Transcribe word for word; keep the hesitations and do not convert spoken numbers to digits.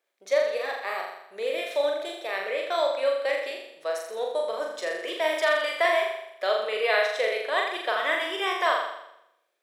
जब यह ऐप मेरे फोन के कैमरे का उपयोग करके वस्तुओं को बहुत जल्दी पहचान लेता है, तब मेरे आश्चर्य का ठिकाना नहीं रहता।